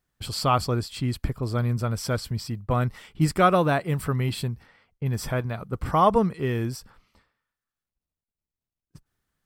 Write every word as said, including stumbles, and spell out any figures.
sauce, lettuce, cheese, pickles, onions on a sesame seed bun. He's got all that information in his head now. The problem is